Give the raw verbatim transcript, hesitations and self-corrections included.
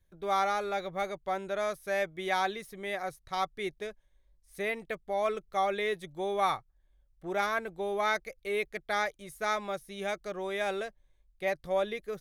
द्वारा लगभग पन्द्रह सए बियालिसमे स्थापित सेण्ट पॉल कॉलेज गोवा, पुरान गोवाक एक टा ईसा मसीहक रोयल कैथोलिक